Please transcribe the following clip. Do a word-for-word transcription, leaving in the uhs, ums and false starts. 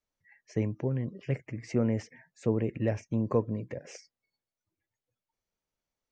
Se imponen restricciones sobre las incógnitas.